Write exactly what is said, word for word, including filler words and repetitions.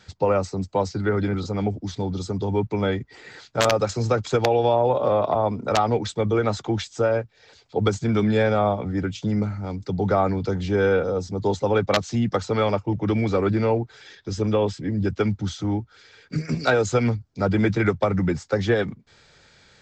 spal, já jsem spal asi dvě hodiny, protože jsem nemohl usnout, protože jsem toho byl plnej. Tak jsem se tak převaloval a ráno už jsme byli na zkoušce v obecním domě na výročním tobogánu, takže jsme to oslavili prací, pak jsem jel na chvilku domů za rodinou, kde jsem dal svým dětem pusu a jel jsem na Dimitry do Pardubic, takže